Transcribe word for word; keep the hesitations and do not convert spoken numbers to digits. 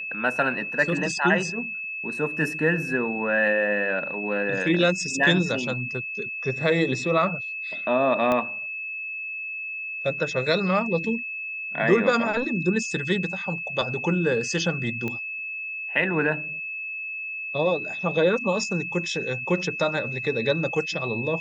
مثلا التراك اللي سوفت انت سكيلز، عايزه، وسوفت سكيلز و و الفريلانس سكيلز freelancing. عشان تت- تتهيئ لسوق العمل. اه اه. فانت شغال معاه على طول. دول ايوه بقى فاهم. معلم، دول السيرفي بتاعهم بعد كل سيشن بيدوها. حلو ده. اه احنا غيرنا اصلا الكوتش الكوتش بتاعنا قبل كده، جالنا كوتش على الله